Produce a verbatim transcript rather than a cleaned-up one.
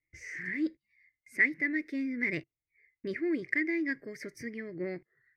はい。埼玉県生まれ、日本医科大学を卒業後、